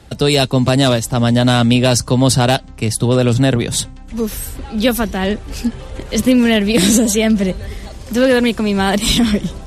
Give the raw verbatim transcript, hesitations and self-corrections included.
Y acompañaba esta mañana a amigas como Sara, que estuvo de los nervios. Uf, yo fatal. Estoy muy nerviosa siempre. Tuve que dormir con mi madre hoy.